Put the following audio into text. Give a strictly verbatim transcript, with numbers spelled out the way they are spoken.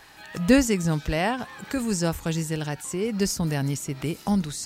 Deux exemplaires que vous offre Gisèle Ratzé de son dernier C D En douceur.